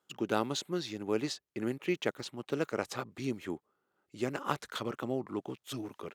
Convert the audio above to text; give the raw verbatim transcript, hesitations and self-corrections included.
گُدامس منٛز ینہٕ وٲلس انوینٹری چیکس متعلق رژھاہ بیم ہیُو ینہٕ اتھ خبر کمو لوٗکو ژوٗر کٔر۔